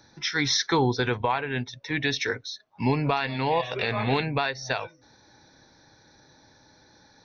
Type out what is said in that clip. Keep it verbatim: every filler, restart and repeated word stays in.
Elementary schools are divided into two districts: Mumbai North and Mumbai South.